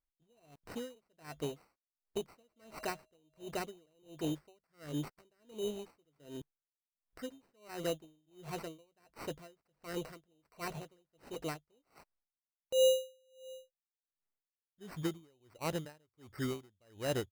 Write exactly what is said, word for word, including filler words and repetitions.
Yeah, curious about this. It says my stuff's been P W N E D four times, and I'm an E U citizen. Pretty sure I read the E U has a law that's supposed to fine companies quite heavily for shit like this. This video was automatically created by Reddit.